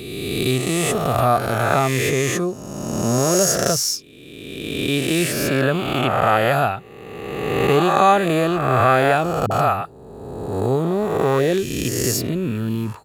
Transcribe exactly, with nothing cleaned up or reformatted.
एतांशेषु मोलस्कस् शीलम् इति प्रायः पेरिकार्डियल् गुहायां तथा गोनोकोएल् इत्यस्मिन् न्यूनीभूतम्